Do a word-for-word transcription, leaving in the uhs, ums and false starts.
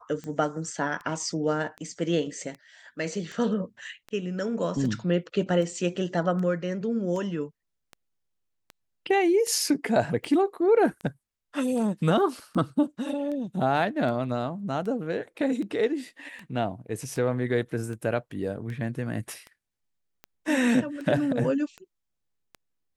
eu vou bagunçar a sua experiência. Mas ele falou que ele não gosta de Hum. comer porque parecia que ele estava mordendo um olho. Que é isso, cara? Que loucura! Não? Ai, não, não, nada a ver. Que, que eles... Não, esse seu amigo aí precisa de terapia, urgentemente. Ele tá mordendo um olho. Eu falei,